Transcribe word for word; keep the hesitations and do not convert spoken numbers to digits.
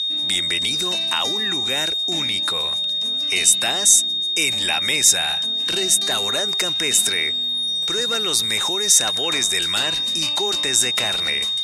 Bienvenido a un lugar único. Estás en La Mesa, Restaurant Campestre. Prueba los mejores sabores del mar y cortes de carne.